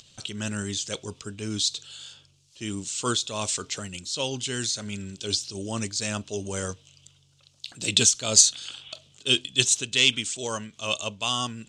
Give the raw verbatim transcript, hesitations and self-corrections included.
documentaries that were produced to first off for training soldiers. I mean, there's the one example where they discuss, it's the day before a, a bomb